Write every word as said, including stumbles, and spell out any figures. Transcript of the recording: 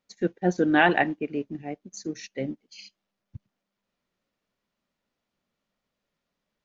für Personalangelegenheiten zuständig.